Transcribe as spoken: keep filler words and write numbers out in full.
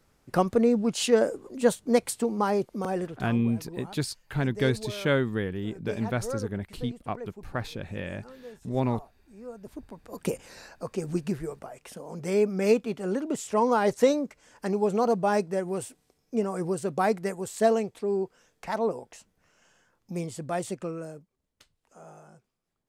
company which uh, just next to my my little town. And it up, just kind of goes were, to show really that investors are going to keep up the pressure here. One or you are the football. Okay, okay, we give you a bike. So they made it a little bit stronger, I think, and it was not a bike that was, you know, it was a bike that was selling through catalogs. Means the bicycle uh, uh,